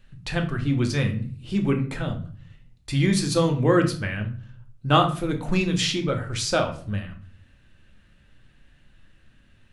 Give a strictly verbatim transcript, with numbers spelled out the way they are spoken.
temper he was in, he wouldn't come. To use his own words, ma'am, not for the Queen of Sheba herself, ma'am.